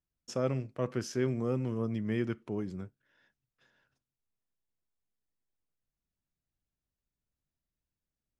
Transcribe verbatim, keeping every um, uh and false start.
Lançaram para P C um ano, um ano e meio depois, né?